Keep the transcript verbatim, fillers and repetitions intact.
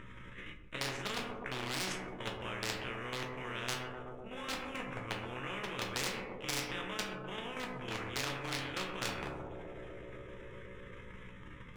এজন টুৰিষ্ট অপাৰেটৰৰ পৰা মই মোৰ ভ্ৰমণৰ বাবে কেইটামান বৰ বঢ়িয়া মূল্য পালোঁ।